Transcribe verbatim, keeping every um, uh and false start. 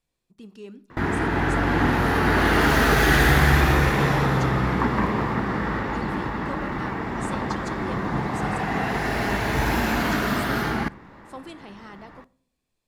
Tìm kiếm. Phóng viên Hải Hà đã có